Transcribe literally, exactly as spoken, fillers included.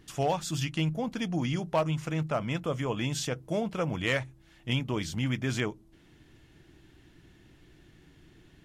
esforços de quem contribuiu para o enfrentamento à violência contra a mulher em dois mil e dezenove.